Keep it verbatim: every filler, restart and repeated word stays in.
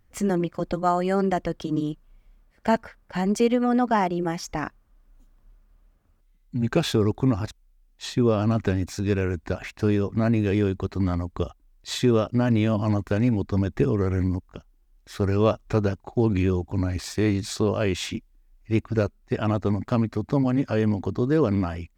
主の御言葉を読んだときに深く感じるものがありました。にかしょろくのはち、主はあなたに告げられた。人よ、何が良いことなのか。主は何をあなたに求めておられるのか。それはただ公義を行い、誠実を愛し、へりくだってあなたの神と共に歩むことではない。